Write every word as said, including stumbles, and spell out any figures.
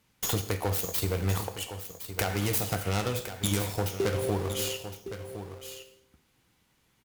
Rostros pecosos y bermejos, cabellos azafranados y ojos perjuros.